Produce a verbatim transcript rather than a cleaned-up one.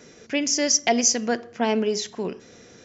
Princess Elizabeth Primary School.